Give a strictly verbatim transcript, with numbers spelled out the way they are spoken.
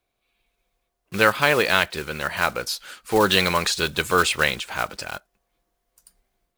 They're highly active in their habits, foraging amongst a diverse range of habitat.